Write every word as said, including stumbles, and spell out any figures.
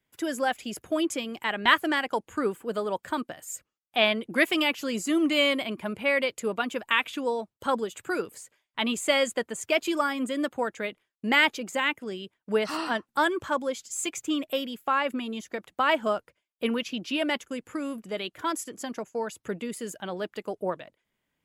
To his left, he's pointing at a mathematical proof with a little compass. And Griffin actually zoomed in and compared it to a bunch of actual published proofs. And he says that the sketchy lines in the portrait match exactly with an unpublished sixteen eighty-five manuscript by Hooke, in which he geometrically proved that a constant central force produces an elliptical orbit.